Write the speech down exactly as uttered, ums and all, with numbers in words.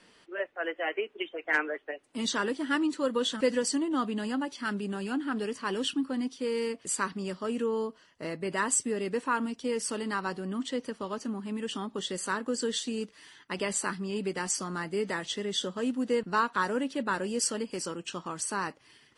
سال جدید ریشه کم بشه. انشالله که همینطور باشه. فدراسیون نابینایان و کمبینایان هم داره تلاش میکنه که سهمیه هایی رو به دست بیاره. بفرمایید که سال نود و نه چه اتفاقات مهمی رو شما پشت سر گذاشتید، اگر سهمیه‌ای به دست آمده در چه رشته‌هایی بوده و قراره که برای سال هزار و چهارصد